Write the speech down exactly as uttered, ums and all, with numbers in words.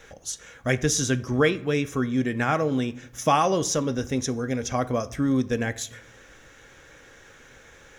right? This is a great way for you to not only follow some of the things that we're going to talk about through the next